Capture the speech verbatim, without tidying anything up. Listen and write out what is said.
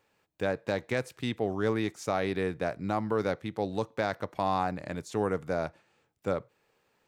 that that gets people really excited, that number that people look back upon, and it's sort of the the